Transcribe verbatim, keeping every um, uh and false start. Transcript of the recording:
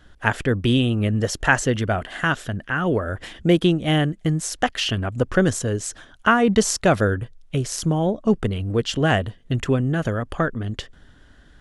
after being in this passage about half an hour, making an inspection of the premises, I discovered a small opening which led into another apartment.